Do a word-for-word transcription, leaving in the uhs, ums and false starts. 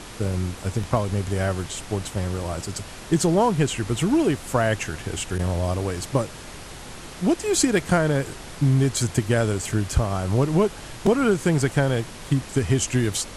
than I think probably maybe the average sports fan realizes. It's a, it's a long history, but it's a really fractured history in a lot of ways. But what do you see that kind of knits it together through time? What what what are the things that kind of keep the history of